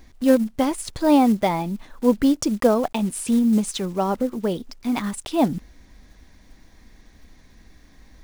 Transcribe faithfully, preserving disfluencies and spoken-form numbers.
Your best plan, then, will be to go and see Mister Robert Waite and ask him.